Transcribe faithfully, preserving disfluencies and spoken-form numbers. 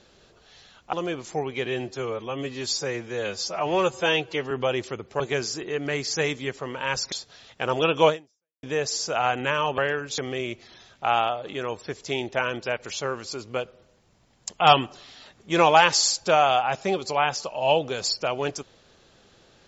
Let me, before we get into it, let me just say this. I want to thank everybody for the prayer, because it may save you from asking. And I'm going to go ahead and say this uh, now. Prayers to me, uh, you know, fifteen times after services. But, um, you know, last, uh, I think it was last August, I went to